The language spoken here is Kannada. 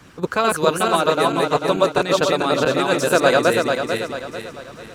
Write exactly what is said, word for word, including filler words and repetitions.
ಅಬ್ಖಾಜ್ ವರ್ಣಮಾಲೆಯನ್ನು ಹತ್ತೊಂಬತ್ತನೇ ಶತಮಾನದಲ್ಲಿ ರಚಿಸಲಾಗಿದೆ.